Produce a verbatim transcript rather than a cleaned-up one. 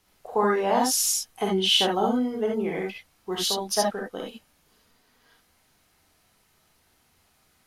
Corriès and Chalon Vineyard were sold separately.